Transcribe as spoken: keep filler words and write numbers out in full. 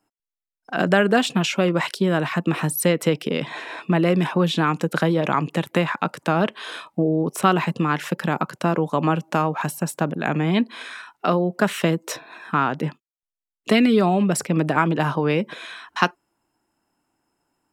دردشنا شوي وحكينا لحد ما حسيت هيك ملامح وجهنا عم تتغير وعم ترتاح أكتر، وتصالحت مع الفكرة أكتر وغمرتها وحسستها بالأمان وكفت عادي. تاني يوم بس كان بدي أعمل قهوة، حط